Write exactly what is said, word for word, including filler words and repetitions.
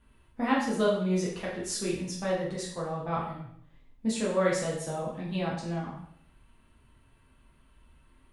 Perhaps his love of music kept it sweet in spite of the discord all about him. Mister Lorry said so, and he ought to know.